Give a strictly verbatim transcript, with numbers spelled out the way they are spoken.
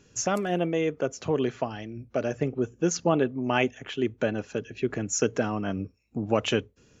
some anime, that's totally fine. But I think with this one, it might actually benefit if you can sit down and watch it